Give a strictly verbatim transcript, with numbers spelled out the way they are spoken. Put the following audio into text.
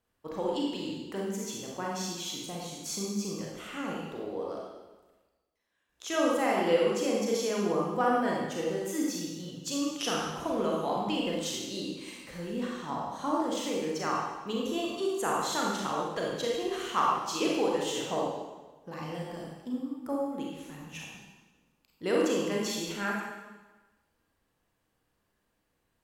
我投一笔跟自己的关系实在是亲近的太多了。就在刘建这些文官们觉得自己已经掌控了皇帝的旨意，可以好好的睡个觉，明天一早上朝等着听好结果的时候，来了个阴沟里翻船。刘瑾跟其他